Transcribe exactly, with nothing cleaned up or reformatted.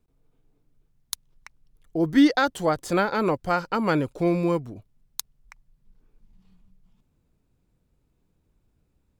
Obi ato atena anɔpa ama ne kɔn mu abu.